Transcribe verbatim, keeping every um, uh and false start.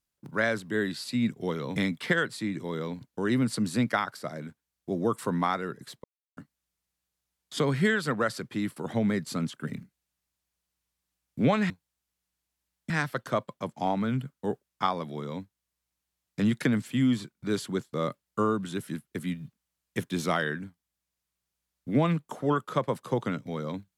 raspberry seed oil and carrot seed oil, or even some zinc oxide, will work for moderate exposure. So here's a recipe for homemade sunscreen. One half a cup of almond or olive oil, and you can infuse this with uh, herbs if you if you if desired. One quarter cup of coconut oil,